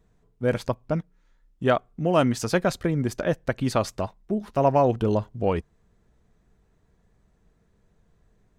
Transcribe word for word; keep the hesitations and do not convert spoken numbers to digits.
Verstappen, ja molemmista sekä sprintistä että kisasta puhtalla vauhdilla voitti.